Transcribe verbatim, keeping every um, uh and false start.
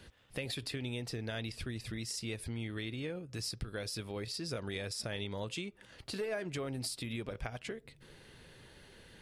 Thanks for tuning in to ninety-three point three C F M U Radio. This is Progressive Voices. I'm Riaz Saini Mulji. Today I'm joined in studio by Patrick.